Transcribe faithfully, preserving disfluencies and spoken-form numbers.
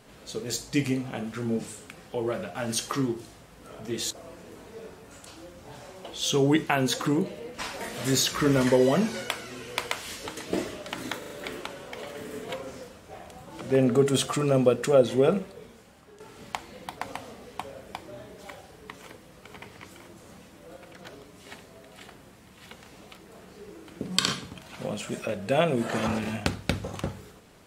So let's dig in and remove, or rather unscrew this. So we unscrew this screw number one, then go to screw number two as well. Once we are done, we can